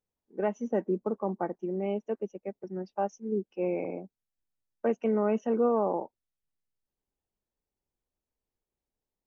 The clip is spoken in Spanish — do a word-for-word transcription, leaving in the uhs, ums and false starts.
Gracias a ti por compartirme esto, que sé que pues no es fácil y que pues que no es algo